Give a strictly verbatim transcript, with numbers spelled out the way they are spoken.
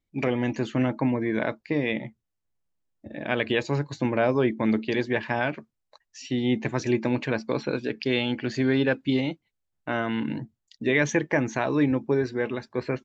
Realmente es una comodidad que, eh, a la que ya estás acostumbrado y cuando quieres viajar, sí te facilita mucho las cosas, ya que inclusive ir a pie am, llega a ser cansado y no puedes ver las cosas